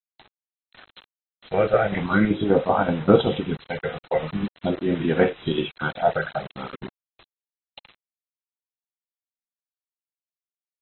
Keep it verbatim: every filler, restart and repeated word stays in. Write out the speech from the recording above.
Sollte ein gemeinnütziger Verein wirtschaftliche Zwecke verfolgen, kann ihm die Rechtsfähigkeit aberkannt werden.